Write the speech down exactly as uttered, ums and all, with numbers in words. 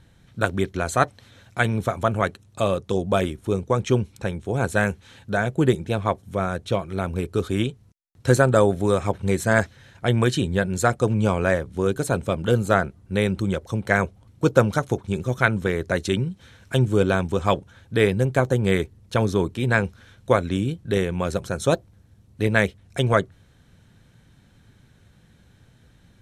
Đặc biệt là sắt, anh Phạm Văn Hoạch ở tổ bảy, phường Quang Trung, thành phố Hà Giang đã quyết định theo học và chọn làm nghề cơ khí. Thời gian đầu vừa học nghề ra, anh mới chỉ nhận gia công nhỏ lẻ với các sản phẩm đơn giản nên thu nhập không cao. Quyết tâm khắc phục những khó khăn về tài chính, anh vừa làm vừa học để nâng cao tay nghề, trau dồi kỹ năng, quản lý để mở rộng sản xuất. Đến nay, anh Hoạch